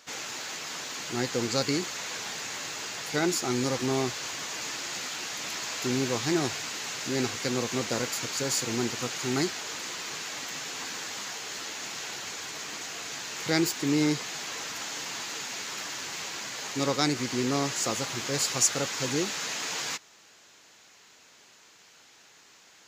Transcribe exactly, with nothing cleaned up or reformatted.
nai tongjati friends ang norokno tuni bo haino men haken norokno direct success roman dekat thangnai friends tuni norokani video no sajak khante subscribe khaji